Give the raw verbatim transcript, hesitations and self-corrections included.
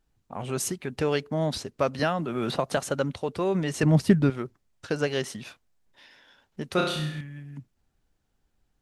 Alors je sais que théoriquement, c'est pas bien de sortir sa dame trop tôt, mais c'est mon style de jeu. Très agressif. Et toi, tu...